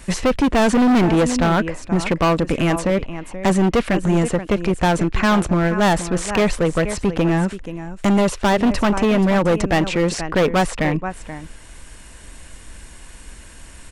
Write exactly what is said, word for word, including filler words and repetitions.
There's fifty thousand in India stock, Mister Balderby answered, as indifferently as if fifty thousand pounds more or less was scarcely worth speaking of. And there's five and twenty in railway debentures, Great Western.